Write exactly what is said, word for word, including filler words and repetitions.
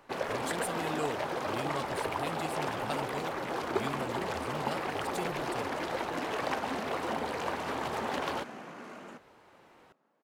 Function సమయంలో మీరు మాకు సహాయం చేసిన విధానంతో మీరు నన్ను నిజంగా ఆశ్చర్యపరిచారు.